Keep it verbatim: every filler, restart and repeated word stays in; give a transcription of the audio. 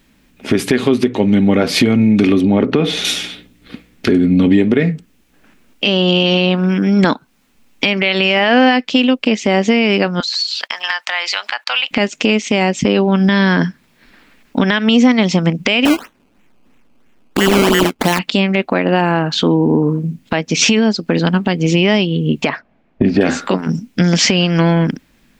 Festejos de conmemoración de los muertos de noviembre. Eh, no. En realidad aquí lo que se hace, digamos, en la tradición católica es que se hace una, una misa en el cementerio y cada quien recuerda a su fallecido, a su persona fallecida y ya. Y ya. Es como, sí, no,